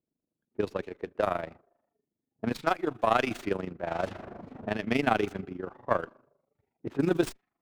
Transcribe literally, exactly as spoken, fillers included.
Feels like it could die. And it's not your body feeling bad, and it may not even be your heart. It's in the vicinity